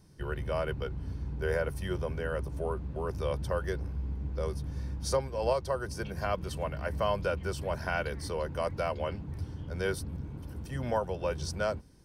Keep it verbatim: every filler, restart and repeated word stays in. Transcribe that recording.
you already got it, but they had a few of them there at the Fort Worth uh, Target. That was some. A lot of Targets didn't have this one. I found that this one had it, so I got that one. And there's a few Marvel Legends. Not